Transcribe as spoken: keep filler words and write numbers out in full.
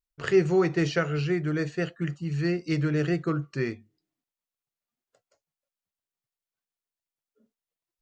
prévôt était chargé de les faire cultiver et de les récolter.